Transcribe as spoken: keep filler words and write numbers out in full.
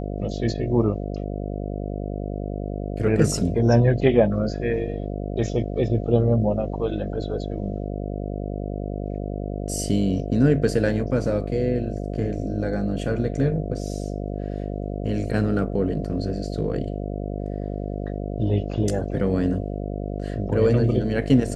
No estoy seguro. Creo que Pero creo sí. que el año que ganó ese, ese, ese premio Mónaco, él empezó de segundo. Sí, y no, y pues el año pasado que, el- que la ganó Charles Leclerc, pues él ganó la pole, entonces estuvo ahí. Leclerc. Pero bueno, pero Bueno, bueno, Gino, hombre. mira que en esta